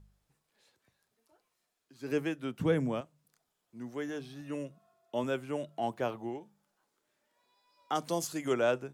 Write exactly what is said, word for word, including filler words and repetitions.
J'ai rêvé de toi et moi. Nous voyagions en avion en cargo. Intense rigolade.